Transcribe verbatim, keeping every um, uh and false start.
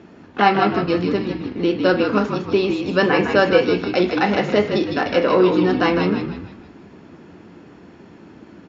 diamond to be a little bit later because it stays even nicer than if, if I had set it like at the original timing.